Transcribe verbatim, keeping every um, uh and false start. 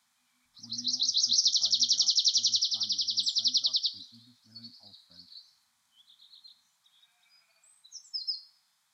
Julio ist ein Verteidiger, der durch seinen hohen Einsatz und Siegeswillen auffällt.